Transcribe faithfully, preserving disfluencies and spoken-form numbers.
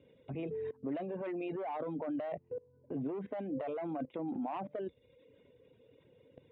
வகையில் விலங்குகள் மீது ஆர்வம் கொண்ட சூசன் டெல்லம் மற்றும் மார்சல்